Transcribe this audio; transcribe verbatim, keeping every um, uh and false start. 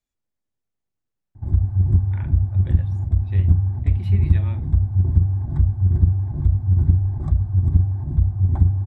Belirsiz. Şey, peki şey diyeceğim abi.